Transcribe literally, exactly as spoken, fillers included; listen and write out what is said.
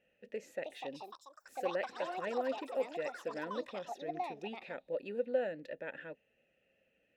Of this section, select the highlighted objects around the classroom to recap what you have learned about how